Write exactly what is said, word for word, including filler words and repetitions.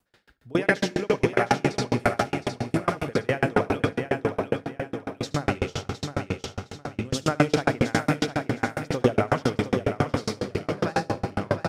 Voy a resumirlo porque para mí es muy para mí es muy fuerte de alto valor, de alto valor, de alto valor. Es una diosa, es una diosa, es una diosa. No es una diosa que nada, que nada. Esto ya hablamos, esto ya hablamos, esto ya hablamos.